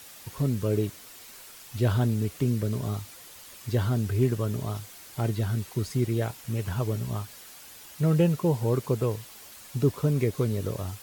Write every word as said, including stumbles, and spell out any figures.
ᱠᱷᱚᱱ ᱵᱟᱹᱲᱤᱡ ᱡᱟᱦᱟᱱ ᱢᱤᱴᱤᱝ ᱵᱟᱹᱱᱩᱜᱼᱟ, ᱡᱟᱦᱟᱱ ᱵᱷᱤᱲ ᱵᱟᱹᱱᱩᱜᱼᱟ ᱟᱨ ᱡᱟᱦᱟᱱ ᱠᱩᱥᱤ ᱨᱮᱭᱟᱜ ᱢᱮᱫᱦᱟ ᱵᱟᱹᱱᱩᱜᱼᱟ᱾ ᱱᱚᱸᱰᱮᱱ ᱠᱚ ᱦᱚᱲ ᱠᱚᱫᱚ ᱫᱩᱠᱷᱟᱹᱱ ᱜᱮᱠᱚ ᱧᱮᱞᱚᱜᱼᱟ᱾